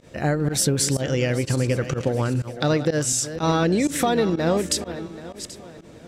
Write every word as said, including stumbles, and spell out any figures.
ever so slightly every time I get a purple one. I like this. Uh, new fun and mount.